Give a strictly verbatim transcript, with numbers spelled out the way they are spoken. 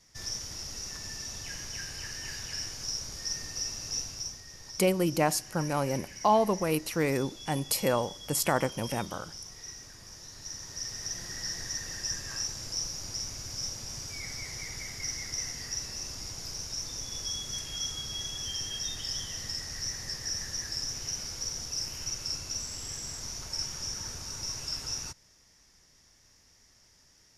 Daily deaths per million all the way through until the start of November.